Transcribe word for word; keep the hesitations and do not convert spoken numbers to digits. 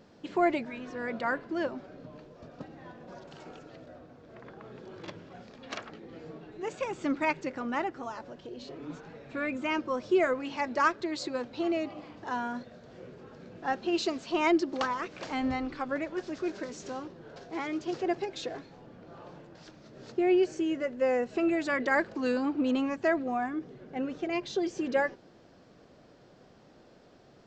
Four degrees or a dark blue. This has some practical medical applications. For example, here we have doctors who have painted uh, a patient's hand black and then covered it with liquid crystal and taken a picture. Here you see that the fingers are dark blue, meaning that they're warm, and we can actually see dark